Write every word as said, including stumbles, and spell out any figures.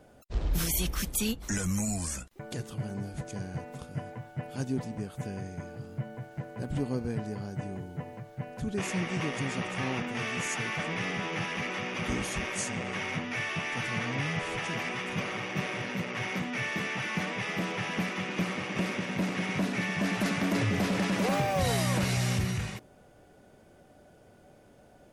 Vous écoutez le Move quatre-vingt-neuf virgule quatre, Radio Libertaire, la plus rebelle des radios. Tous les samedis de quinze heures trente à dix-sept heures, de soutien quatre-vingt-neuf virgule quatre.